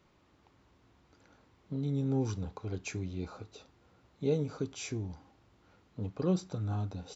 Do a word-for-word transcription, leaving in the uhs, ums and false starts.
мне не нужно к врачу ехать я не хочу мне просто надо